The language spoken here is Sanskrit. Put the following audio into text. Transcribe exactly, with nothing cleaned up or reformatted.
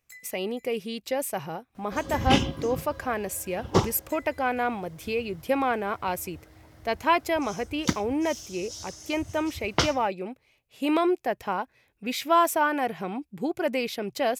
सैनिकैः च सह महतः तोफखानस्य विस्फोटकानां मध्ये युध्यमाना आसीत्, तथा च महति औन्नत्ये अत्यन्तं शैत्यवायुं, हिमं तथा विश्वासानर्हं भूप्रदेशं च